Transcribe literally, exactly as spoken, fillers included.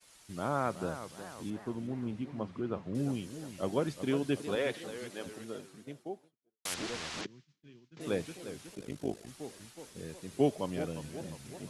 nada, e todo mundo me indica umas coisas ruins. Agora estreou The Flash, né? Tem pouco. Flash, tem pouco, é, tem pouco Homem-Aranha, né? Tem